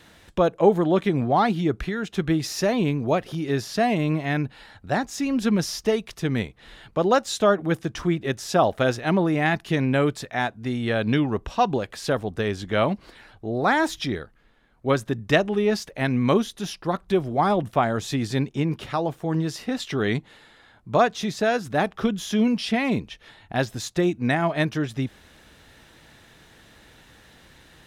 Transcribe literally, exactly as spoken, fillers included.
but overlooking why he appears to be saying what he is saying, and that seems a mistake to me. But let's start with the tweet itself. As Emily Atkin notes at the uh, New Republic several days ago, last year was the deadliest and most destructive wildfire season in California's history. But she says that could soon change as the state now enters the